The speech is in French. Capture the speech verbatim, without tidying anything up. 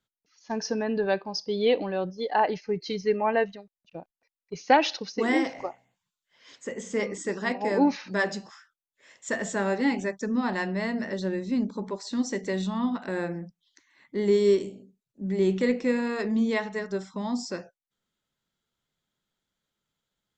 cinq semaines de vacances payées, on leur dit, ah, il faut utiliser moins l'avion, tu vois. Et ça, je trouve c'est ouf, Ouais, quoi. c'est Ça, c'est- me c'est ça me vrai rend que, ouf. bah, du coup, ça, ça revient exactement à la même. J'avais vu une proportion, c'était genre euh, les, les quelques milliardaires de France